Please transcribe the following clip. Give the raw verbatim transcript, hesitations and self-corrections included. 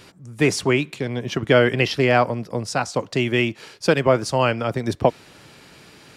this week, and it should go initially out on, on SaaStock T V. Certainly by the time I think this pop